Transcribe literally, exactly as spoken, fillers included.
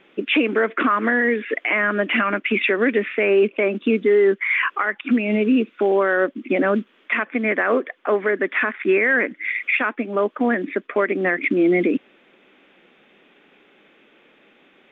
Chamber of Commerce and the town of Peace River to say thank you to our community for, you know, toughing it out over the tough year and shopping local and supporting their community.